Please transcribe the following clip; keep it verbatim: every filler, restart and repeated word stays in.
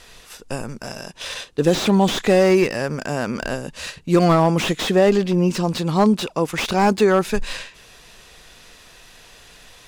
Um, uh, de Westermoskee, um, um, uh, jonge homoseksuelen die niet hand in hand over straat durven.